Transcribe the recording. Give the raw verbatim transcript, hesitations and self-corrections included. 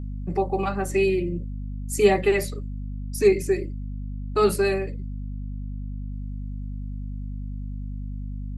un poco más así, sí a queso. Sí, sí. Entonces,